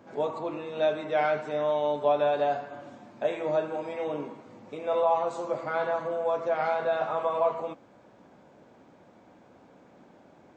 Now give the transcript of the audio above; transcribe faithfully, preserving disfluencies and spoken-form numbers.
وكل بدعة ضلالة. أيها المؤمنون، إن الله سبحانه وتعالى أمركم